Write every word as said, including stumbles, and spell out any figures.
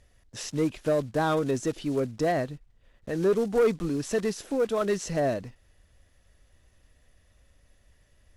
The snake fell down as if he were dead, and Little Boy Blue set his foot on his head.